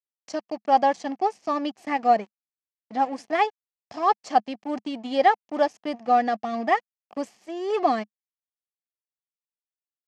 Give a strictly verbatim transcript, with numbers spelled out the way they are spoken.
चप्पु प्रदर्शनको समीक्षा गरेँ र उसलाई थप क्षतिपूर्ति दिएर पुरस्कृत गर्न पाउँदा खुसी भएँ।